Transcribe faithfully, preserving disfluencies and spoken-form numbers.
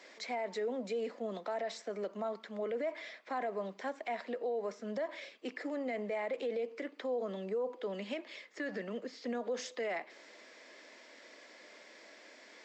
Çerjeğin Ceyhun garaşsızlyk mawtumuly we Farabyň tas ähli owasynda iki günden bäri elektrik togunyň ýokdugyny hem sözüniň üstüne goşdy.